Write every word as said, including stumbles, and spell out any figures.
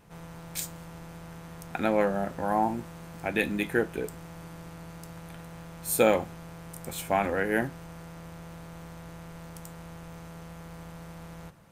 I know we're wrong. I didn't decrypt it. So let's find it right here.